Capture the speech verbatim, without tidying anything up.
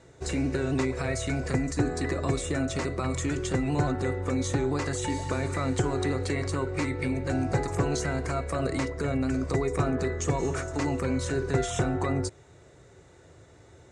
情的女孩心疼自己的偶像，却得保持沉默的粉丝为他洗白，放错这种节奏批评，等待着封杀。他犯了一个男人都会犯的错误，不问粉丝的闪光。